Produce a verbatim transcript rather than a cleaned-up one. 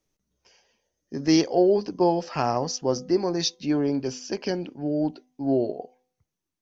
The old bath house was demolished during the Second World War.